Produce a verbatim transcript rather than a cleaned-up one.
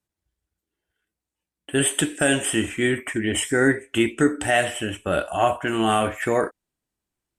This defense is used to discourage deeper passes but often allows short